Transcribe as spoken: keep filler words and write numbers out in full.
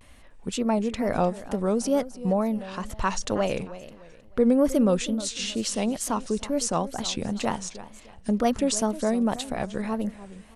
which reminded her of the roseate morn hath passed away. Brimming with emotions, she sang it softly to herself as she undressed, and blamed herself very much for ever having